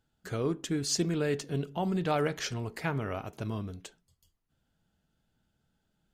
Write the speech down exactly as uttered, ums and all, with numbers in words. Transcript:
Code to simulate an omnidirectional camera at the moment.